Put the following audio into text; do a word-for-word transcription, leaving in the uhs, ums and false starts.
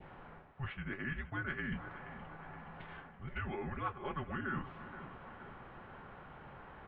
Pushing ahead and went ahead. The new owner unaware.